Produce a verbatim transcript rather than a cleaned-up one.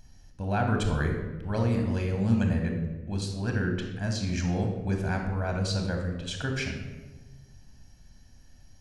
The laboratory, brilliantly illuminated, was littered, as usual, with apparatus of every description.